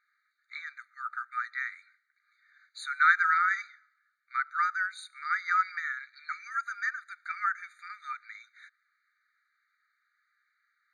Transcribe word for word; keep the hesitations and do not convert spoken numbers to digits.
and a worker by day. So neither I, my brothers, my young men, nor the men of the guard who followed me